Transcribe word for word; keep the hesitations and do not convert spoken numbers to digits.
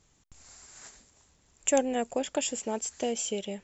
черная кошка шестнадцатая серия